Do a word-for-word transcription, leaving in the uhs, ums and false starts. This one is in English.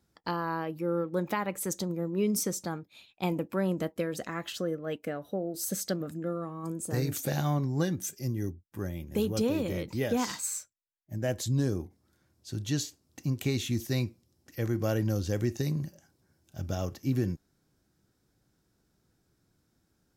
uh, your lymphatic system, your immune system, and the brain, that there's actually like a whole system of neurons. And they found lymph in your brain. Is they, what did. they did. Yes. Yes. And that's new. So just in case you think everybody knows everything about even